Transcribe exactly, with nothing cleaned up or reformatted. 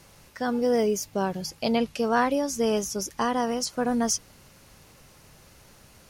Cambio de disparos, en el que varios de estos árabes fueron asesinados.